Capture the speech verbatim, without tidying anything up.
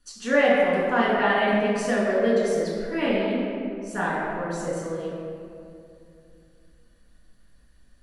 It's dreadful to fight about anything so religious as praying, sighed poor Cicely.